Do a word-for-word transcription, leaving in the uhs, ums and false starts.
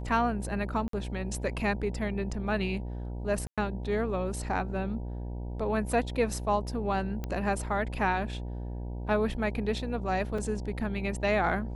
talents and accomplishments that can't be turned into money, lest Count Dirlos have them, but when such gifts fall to one that has hard cash, I wish my condition of life was as becoming as they are.